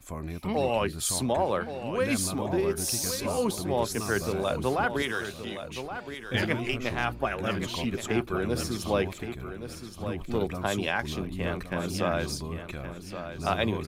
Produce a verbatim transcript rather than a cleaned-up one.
Oh, smaller. Way smaller. It's so small compared to the lab. The lab reader is huge. It's like an eight and a half by eleven sheet of paper, and this is like little tiny action cam kind of size. Uh, anyway,